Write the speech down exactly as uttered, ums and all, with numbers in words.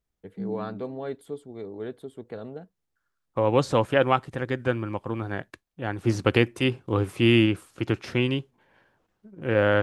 في- هو عندهم وايت صوص و- وريد صوص والكلام ده؟ هو بص، هو في انواع كتيره جدا من المكرونه هناك، يعني في سباجيتي وفي فيتوتشيني،